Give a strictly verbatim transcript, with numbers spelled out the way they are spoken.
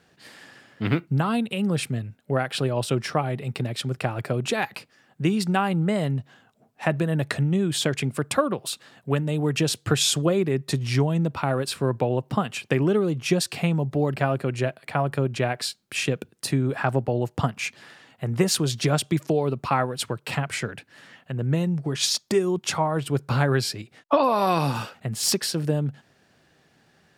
Mm-hmm. Nine Englishmen were actually also tried in connection with Calico Jack. These nine men had been in a canoe searching for turtles when they were just persuaded to join the pirates for a bowl of punch. They literally just came aboard Calico, Jack, Calico Jack's ship to have a bowl of punch. And this was just before the pirates were captured. And the men were still charged with piracy. Oh. And six of them